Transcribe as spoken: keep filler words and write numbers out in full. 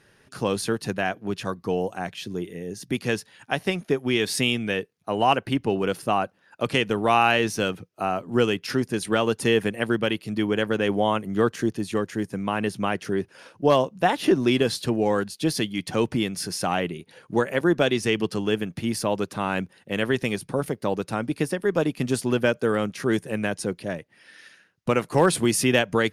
closer to that which our goal actually is. Because I think that we have seen that a lot of people would have thought, okay, the rise of uh, really truth is relative and everybody can do whatever they want and your truth is your truth and mine is my truth. Well, that should lead us towards just a utopian society where everybody's able to live in peace all the time and everything is perfect all the time because everybody can just live out their own truth and that's okay. But of course, we see that break